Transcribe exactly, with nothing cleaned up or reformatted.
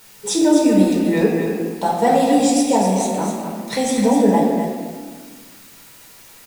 Inauguré le par Valéry Giscard d'Estaing, président de l'A N E.